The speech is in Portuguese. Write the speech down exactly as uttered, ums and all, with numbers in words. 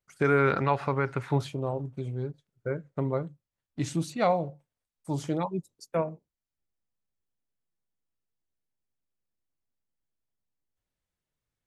por ser analfabeta funcional, muitas vezes, até, também, e social. Funcional e social.